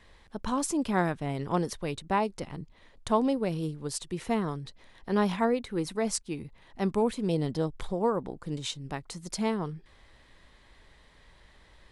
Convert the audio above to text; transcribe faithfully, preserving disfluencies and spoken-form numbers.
A passing caravan on its way to Baghdad told me where he was to be found, and I hurried to his rescue and brought him in a deplorable condition back to the town.